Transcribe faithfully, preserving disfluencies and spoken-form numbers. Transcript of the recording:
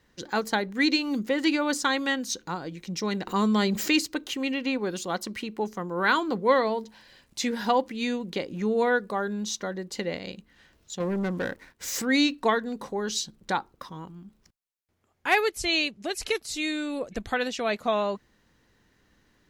outside reading, video assignments. Uh, you can join the online Facebook community where there's lots of people from around the world to help you get your garden started today. So remember, free garden course dot com. I would say let's get to the part of the show I call